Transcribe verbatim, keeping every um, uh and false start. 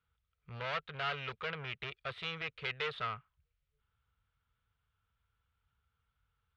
ਮੌਤ ਨਾਲ ਲੁਕਣ ਮੀਟੀ ਅਸੀਂ ਵੀ ਖੇਡੇ ਸਾਂ।